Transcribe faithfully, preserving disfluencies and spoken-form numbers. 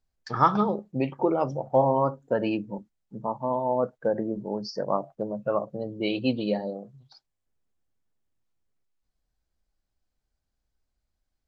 हाँ हाँ, बिल्कुल आप बहुत करीब हो। बहुत करीब हो उस जवाब के, मतलब आपने दे ही दिया है।